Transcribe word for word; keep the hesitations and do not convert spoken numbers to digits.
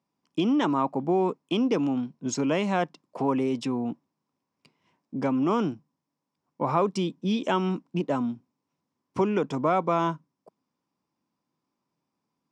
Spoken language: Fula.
Inna maako bo inde mum Zulaihat Kolejo. Ngam non o hauti ƴi'am ɗiɗam, pullo to baaba